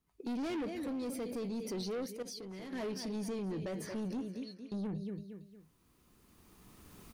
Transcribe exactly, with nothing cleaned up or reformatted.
Il est le premier satellite géostationnaire à utiliser une batterie lithium-ion.